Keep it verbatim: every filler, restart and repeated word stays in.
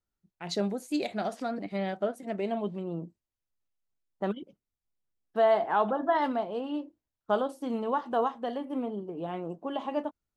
عشان بصي احنا اصلا احنا خلاص احنا بقينا مدمنين. تمام. فعقبال بقى ما ايه، خلاص ان واحده واحده لازم ال... يعني كل حاجه تاخد